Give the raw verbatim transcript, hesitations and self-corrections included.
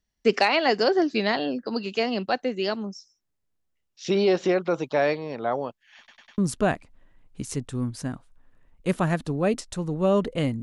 Se caen las dos al final, como que quedan empates, digamos. Sí, es cierto, se caen en el agua. Comes back, he said to himself. If I have to wait till the world ends,